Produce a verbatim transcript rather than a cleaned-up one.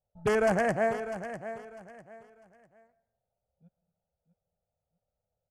दे रहे हैं।